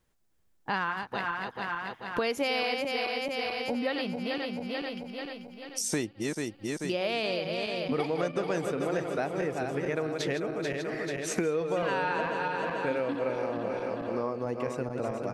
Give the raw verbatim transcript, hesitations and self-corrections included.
Ah, bueno, ah, ah, ah. Puede ser un violín, un violín, un violín, un violín, un violín. Sí, sí, sí. Bien. Por un momento pensé en molestarle, sabes que era un chelo, chelo, chelo, pero, pero no, no hay que hacer trampa.